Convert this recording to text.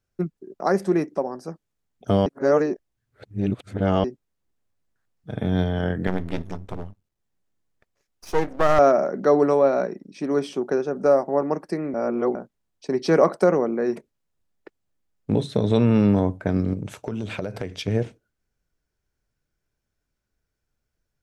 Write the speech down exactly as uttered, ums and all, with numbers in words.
انت عارف توليت طبعا صح؟ اه، غيري الفراعنة. ايه؟ آه، جامد جدا طبعا. شايف بقى جو اللي هو يشيل وشه وكده، شايف ده حوار ماركتينج آه، اللي هو عشان يتشير اكتر ولا ايه؟ بص، أظن هو كان في كل الحالات هيتشهر.